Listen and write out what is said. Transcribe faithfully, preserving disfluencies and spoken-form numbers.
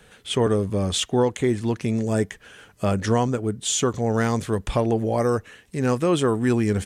sort of uh, squirrel cage looking like uh, drum that would circle around through a puddle of water. You know, those are really ineffective.